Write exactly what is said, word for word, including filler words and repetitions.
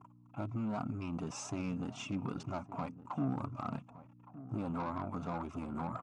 I do not mean to say that she was not quite cool about it. Leonora was always Leonora.